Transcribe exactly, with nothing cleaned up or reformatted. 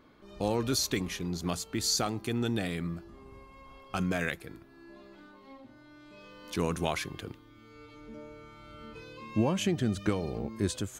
All distinctions must be sunk in the name American. George Washington. Washington's goal is to